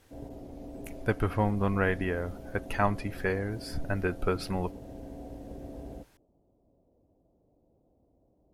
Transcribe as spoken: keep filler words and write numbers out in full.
They performed on radio, at county fairs, and did personal appearances.